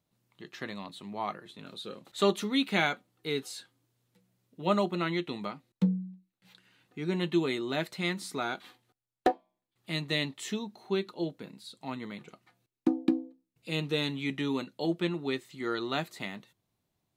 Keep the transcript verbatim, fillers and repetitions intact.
you're treading on some waters, you know. So, so to recap, it's one open on your tumba. You're gonna do a left hand slap, and then two quick opens on your main drop. And then you do an open with your left hand,